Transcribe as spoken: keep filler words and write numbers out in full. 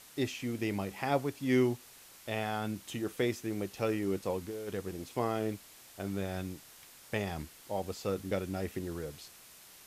issue they might have with you, and to your face they might tell you it's all good, everything's fine, and then bam, all of a sudden got a knife in your ribs.